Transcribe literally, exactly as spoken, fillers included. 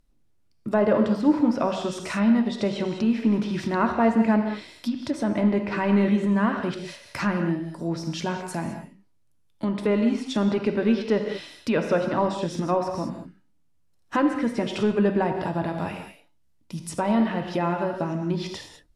Weil der Untersuchungsausschuss keine Bestechung definitiv nachweisen kann, gibt es am Ende keine Riesennachricht, keine großen Schlagzeilen. Und wer liest schon dicke Berichte, die aus solchen Ausschüssen rauskommen? Hans Christian Ströbele bleibt aber dabei. Die zweieinhalb Jahre waren nicht